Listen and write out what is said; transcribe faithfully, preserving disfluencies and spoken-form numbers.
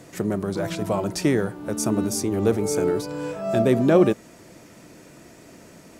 Members actually volunteer at some of the senior living centers, and they've noted